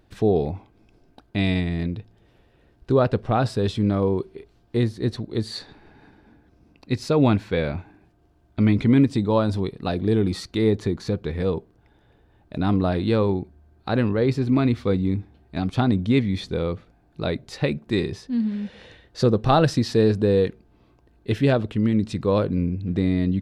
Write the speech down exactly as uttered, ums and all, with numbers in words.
full. And throughout the process, you know, it's it's it's it's so unfair. I mean, community gardens were like literally scared to accept the help. And I'm like, yo, I didn't raise this money for you, and I'm trying to give you stuff. Like, take this. Mm-hmm. So the policy says that if you have a community garden, then you